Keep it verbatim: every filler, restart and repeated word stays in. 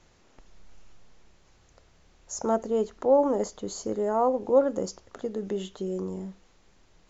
смотреть полностью сериал гордость и предубеждение